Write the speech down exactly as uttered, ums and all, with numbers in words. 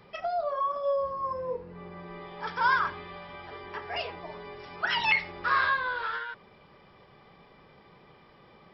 Aha! I'm afraid of